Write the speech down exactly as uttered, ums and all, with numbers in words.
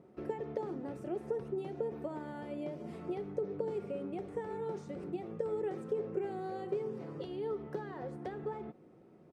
Картона взрослых не бывает, нет тупых и нет хороших, нет дурацких правил, и у каждого